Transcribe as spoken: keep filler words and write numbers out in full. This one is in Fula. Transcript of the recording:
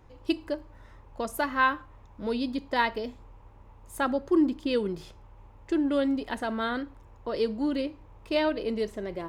hikka ko saha mo yejjitake sabo pundi kewndi cundondi asaman o e guure kewde e nder Sénégal